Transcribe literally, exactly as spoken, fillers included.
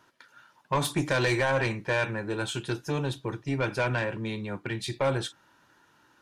Ospita le gare interne dell'Associazione Sportiva Giana Erminio, principale squadra